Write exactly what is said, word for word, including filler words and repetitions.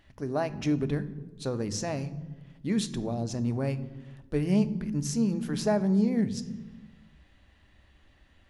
like Jupiter, so they say. Used to was, anyway, but he ain't been seen for seven years.